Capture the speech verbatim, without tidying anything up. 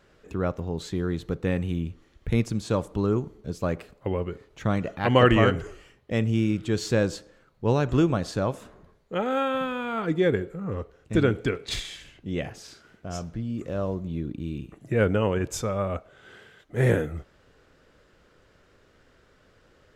throughout the whole series, but then he paints himself blue as like I love it. Trying to act I'm already in. And he just says, "Well, I blew myself." Ah, I get it. Oh. Yes. Uh, B L U E. Yeah, no, it's, uh, man.